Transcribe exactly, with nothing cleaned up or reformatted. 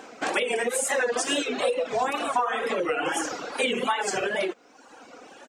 weighing in at seventeen point five kilograms in five seven eight.